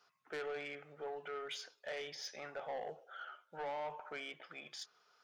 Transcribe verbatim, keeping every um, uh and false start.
Billy Wilder's ace in the hole, Rock Reed leads.